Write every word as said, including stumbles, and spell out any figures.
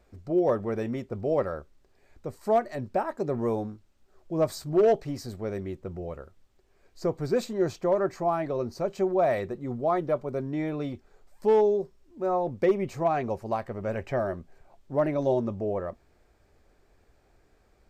board where they meet the border, the front and back of the room will have small pieces where they meet the border. So position your starter triangle in such a way that you wind up with a nearly full, well, baby triangle, for lack of a better term, running along the border.